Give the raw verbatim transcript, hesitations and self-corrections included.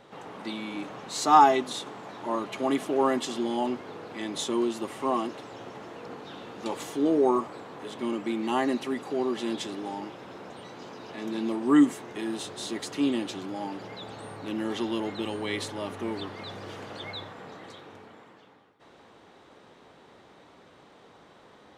The sides are twenty-four inches long, and so is the front. The floor is going to be nine and three quarters inches long, and then the roof is sixteen inches long. Then there's a little bit of waste left over.